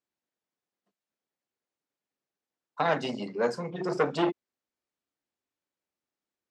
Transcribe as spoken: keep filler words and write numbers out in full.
हाँ, जी, जी, लहसुन की तो सब्ज़ी